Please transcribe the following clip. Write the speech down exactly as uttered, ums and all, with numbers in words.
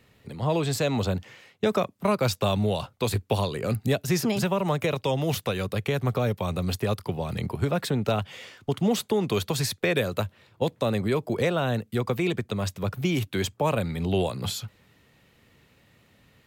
Niin mä haluaisin semmoisen, joka rakastaa mua tosi paljon. Ja siis niin. se varmaan kertoo musta jotakin, että mä kaipaan tämmöistä jatkuvaa niin kuin hyväksyntää. Mutta musta tuntuisi tosi spedeltä ottaa niin kuin joku eläin, joka vilpittömästi vaikka viihtyisi paremmin luonnossa.